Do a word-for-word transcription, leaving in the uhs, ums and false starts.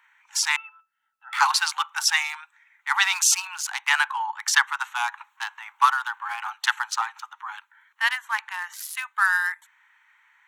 the same, their houses look the same, everything seems identical except for the fact that they butter their bread on different sides of the bread. That is like a super